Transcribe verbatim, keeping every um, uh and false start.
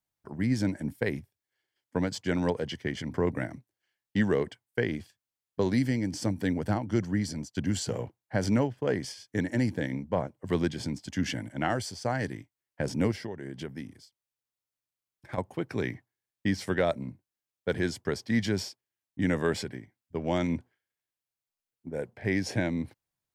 reason and faith from its general education program. He wrote, "Faith, believing in something without good reasons to do so, has no place in anything but a religious institution, and our society has no shortage of these." How quickly he's forgotten that his prestigious university, the one that pays him